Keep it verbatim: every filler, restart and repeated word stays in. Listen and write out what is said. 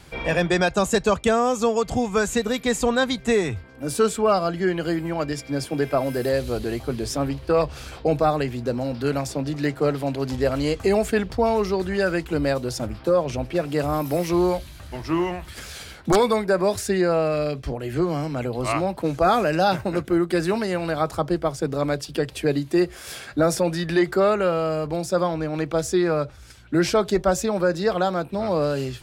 R M B Matin, sept heures quinze, on retrouve Cédric et son invité. Ce soir a lieu une réunion à destination des parents d'élèves de l'école de Saint-Victor. On parle évidemment de l'incendie de l'école vendredi dernier et on fait le point aujourd'hui avec le maire de Saint-Victor, Jean-Pierre Guérin. Bonjour. Bonjour. Bon, donc d'abord, c'est euh, pour les vœux, hein, malheureusement, ah. qu'on parle. Là, on n'a pas eu l'occasion, mais on est rattrapé par cette dramatique actualité. L'incendie de l'école, euh, bon, ça va, on est, on est passé... Euh, le choc est passé, on va dire. Là, maintenant, euh,